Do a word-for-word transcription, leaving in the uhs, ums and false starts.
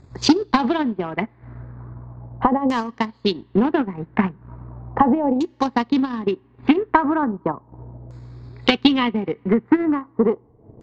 진짜 불안정です。鼻がおかしい、喉が痛い。風邪より一歩先回り、心波ブロンジョ。咳が出る、頭痛がする。